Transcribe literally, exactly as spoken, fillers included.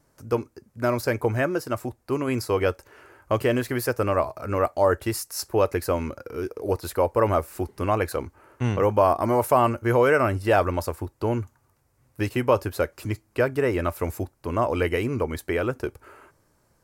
de, när de sen kom hem med sina foton och insåg att okej, okay, nu ska vi sätta några, några artists på att liksom återskapa de här fotona liksom. Mm. Och då bara, ja men vad fan, vi har ju redan en jävla massa foton. Vi kan ju bara typ så här knycka grejerna från fotona och lägga in dem i spelet typ.